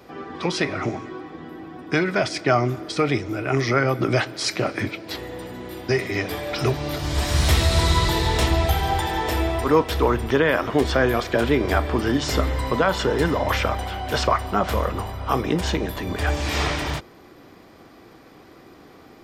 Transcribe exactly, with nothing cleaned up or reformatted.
Då ser hon. Ur väskan så rinner en röd vätska ut. Det är blod. Och då uppstår ett gräl. Hon säger jag ska ringa polisen. Och där säger Lars att det svartnar för honom. Han minns ingenting mer.